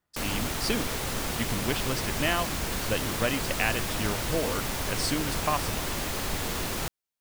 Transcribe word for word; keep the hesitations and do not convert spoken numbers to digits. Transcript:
team soon. You can wishlist it now so that you're ready to add it to your horde as soon as possible.